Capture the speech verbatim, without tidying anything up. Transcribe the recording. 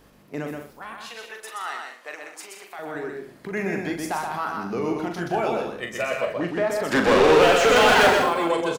in a, in a fraction of the time that it would take if I were to put it in a big stock pot and low country boil it. Exactly. We fast country boil it.